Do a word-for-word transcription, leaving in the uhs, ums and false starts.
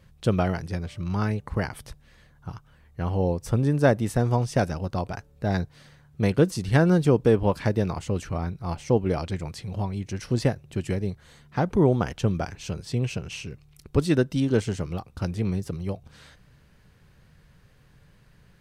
正版软件的是 Minecraft 啊，然后曾经在第三方下载过盗版，但每隔几天呢就被迫开电脑授权啊，受不了这种情况一直出现，就决定还不如买正版，省心省事。不记得第一个是什么了，肯定没怎么用。